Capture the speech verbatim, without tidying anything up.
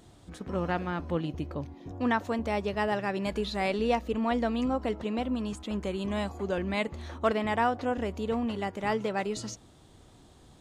su programa político. Una fuente allegada al gabinete israelí afirmó el domingo que el primer ministro interino Ehud Olmert ordenará otro retiro unilateral de varios asesinatos